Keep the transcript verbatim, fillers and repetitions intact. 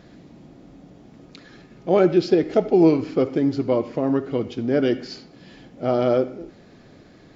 I want to just say a couple of uh, things about pharmacogenetics. Uh,